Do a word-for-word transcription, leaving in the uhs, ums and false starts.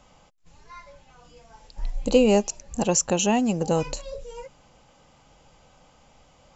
привет расскажи анекдот